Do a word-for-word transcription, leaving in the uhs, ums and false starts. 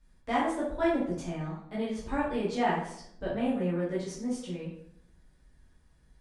That is the point of the tale, and it is partly a jest, but mainly a religious mystery.